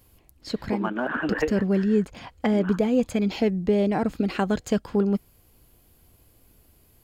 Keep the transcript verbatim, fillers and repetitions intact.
شكرا دكتور وليد. بداية نحب نعرف من حضرتك والمت